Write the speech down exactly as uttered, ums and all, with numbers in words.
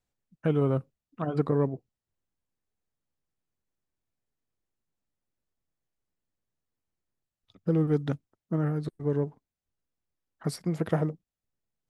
حلو ده، عايز اجربه. حلو جدا، انا عايز اجربه. حسيت ان الفكره حلوه.